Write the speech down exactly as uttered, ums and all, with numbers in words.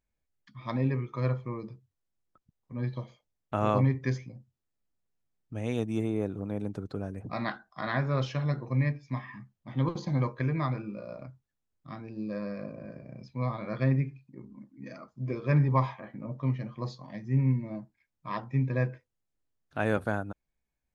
هنقلب القاهرة فلوريدا. الأغنية دي تحفة. اه، وأغنية تسلا. ما هي دي هي الاغنيه اللي انت بتقول عليها. أنا أنا عايز أرشح لك أغنية تسمعها. إحنا بص، إحنا لو اتكلمنا عن ال عن ال اسمه إيه ده، عن الأغاني دي. دي- الأغاني دي بحر، إحنا ممكن مش هنخلصها، عايزين قاعدين ثلاثة. ايوه فعلا.